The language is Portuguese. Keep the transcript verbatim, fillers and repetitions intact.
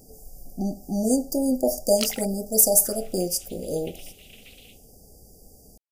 muito importante para mim o processo terapêutico. Eu